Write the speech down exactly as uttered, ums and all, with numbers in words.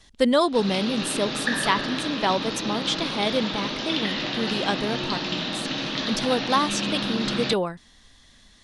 The noblemen in silks and satins and velvets marched ahead, and back they went through the other apartments, until at last they came to the door.